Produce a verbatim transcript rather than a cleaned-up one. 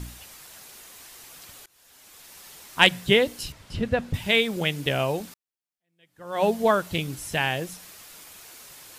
I get to the pay window, and the girl working says,